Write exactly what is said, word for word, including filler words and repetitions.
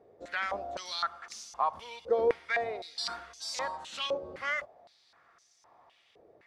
Down to Acapulco Bay. It's so perfect.